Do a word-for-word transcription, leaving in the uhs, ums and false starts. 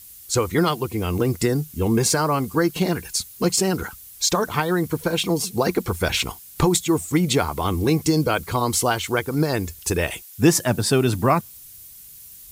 So if you're not looking on LinkedIn, you'll miss out on great candidates like Sandra. Start hiring professionals like a professional. Post your free job on linkedin dot com slash recommend today. This episode is brought